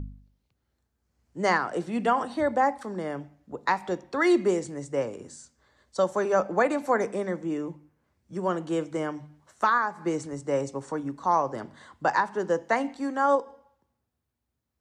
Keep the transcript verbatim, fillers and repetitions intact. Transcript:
Now, if you don't hear back from them after three business days, so for your waiting for the interview, you want to give them five business days before you call them. But after the thank you note,